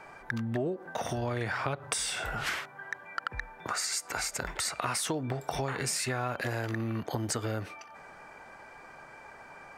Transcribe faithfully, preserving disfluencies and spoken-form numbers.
Bokroy hat... Was ist das denn? Ach so, Bokroy ist ja ähm, unsere...